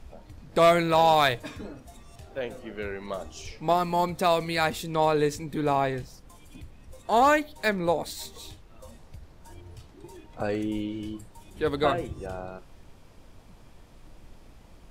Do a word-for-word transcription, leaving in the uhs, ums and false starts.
Don't lie. Thank you very much. My mom told me I should not listen to liars. I am lost. I... Do you have a gun? I, uh...